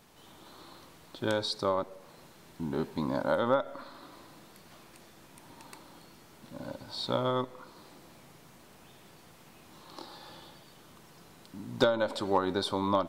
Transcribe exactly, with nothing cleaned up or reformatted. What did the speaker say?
Just start looping that over, uh, so don't have to worry, this will not